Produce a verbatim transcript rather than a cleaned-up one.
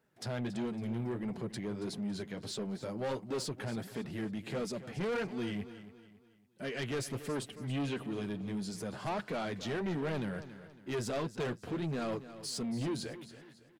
time to do it, and we knew we were going to put together this music episode, and we thought, well, this will kind of fit here, because apparently, I, I guess the first music-related news is that Hawkeye, Jeremy Renner, is out there putting out some music.